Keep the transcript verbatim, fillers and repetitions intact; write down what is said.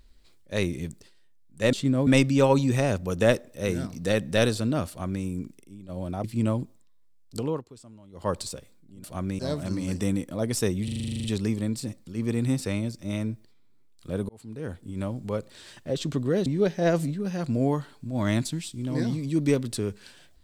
hey, if that, you know, may be all you have, but that, hey, yeah. that that is enough. I mean, you know, and I, you know, the Lord will put something on your heart to say. You know, I mean, Definitely. I mean, and then, it, like I said, you, you just leave it in leave it in His hands and let it go from there. You know, but as you progress, you will have you will have more more answers. You know, yeah. you you'll be able to